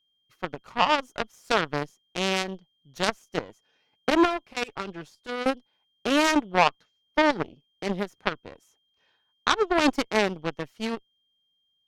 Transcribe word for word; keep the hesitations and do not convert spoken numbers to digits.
for the cause of service and justice. M L K understood and walked fully in his purpose. I'm going to end with a few